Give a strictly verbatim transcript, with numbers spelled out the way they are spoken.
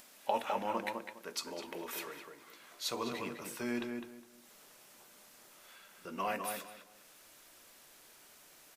odd harmonic that's a multiple of three. So we're looking at the third, the ninth,